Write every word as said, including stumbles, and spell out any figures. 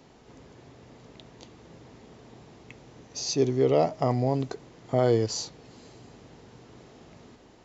сервера амонг ас